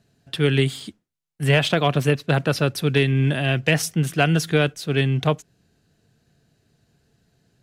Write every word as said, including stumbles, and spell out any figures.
natürlich sehr stark auch das Selbstbild hat, dass er zu den äh, Besten des Landes gehört, zu den Top